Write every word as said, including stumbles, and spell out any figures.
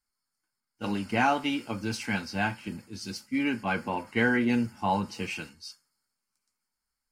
The legality of this transaction is disputed by Bulgarian politicians.